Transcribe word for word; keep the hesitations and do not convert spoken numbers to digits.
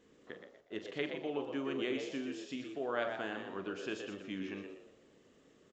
Okay. It's capable of doing Yaesu's C four F M or their System Fusion